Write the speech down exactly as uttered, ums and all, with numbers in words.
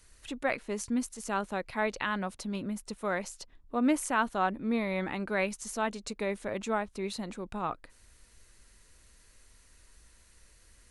After breakfast, Mister Southard carried Anne off to meet Mister Forrest, while Miss Southard, Miriam, and Grace decided to go for a drive through Central Park.